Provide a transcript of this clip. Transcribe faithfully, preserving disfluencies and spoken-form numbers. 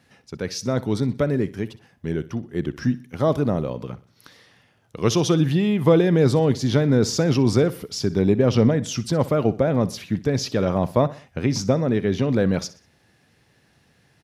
Cet accident a causé une panne électrique, mais le tout est depuis rentré dans l'ordre. Ressources Olivier, volet Maison Oxygène Saint-Joseph, c'est de l'hébergement et du soutien offert aux pères en difficulté ainsi qu'à leurs enfants résidant dans les régions de la M R C.